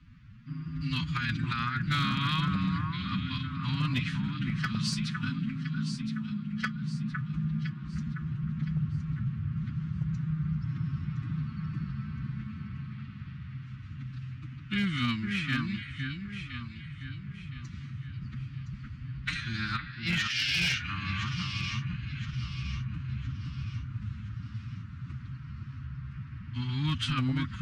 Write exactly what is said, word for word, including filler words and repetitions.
Noch ein Lager, aber auch nicht versiegelt. Die Würmchen, Würmchen, Würmchen, Kreischer. Roter Mücke.